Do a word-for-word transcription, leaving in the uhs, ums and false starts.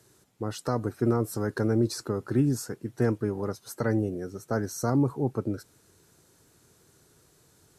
Масштабы финансово-экономического кризиса и темпы его распространения застали самых опытных специалистов.